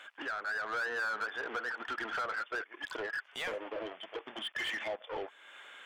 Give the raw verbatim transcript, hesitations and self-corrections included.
Ja, nou ja, wij, uh, wij, wij liggen natuurlijk in de veiligheidsregio Utrecht. Ja. En daar hebben we natuurlijk ook een discussie gehad over